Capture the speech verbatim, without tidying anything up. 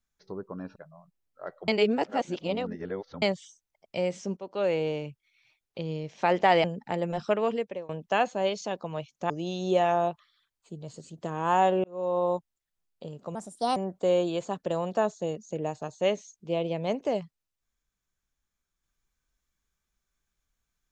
estuve con esa, ¿no? En la imagen, si quiere, es, es un poco de eh, falta de... A lo mejor vos le preguntás a ella cómo está su día, si necesita algo, eh, cómo se siente, y esas preguntas se, se las haces diariamente.